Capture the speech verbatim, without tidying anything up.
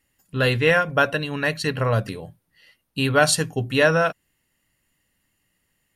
La idea va tenir un èxit relatiu, i va ser copiada a